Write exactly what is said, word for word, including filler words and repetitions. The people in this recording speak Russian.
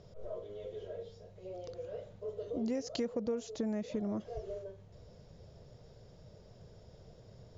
детские художественные фильмы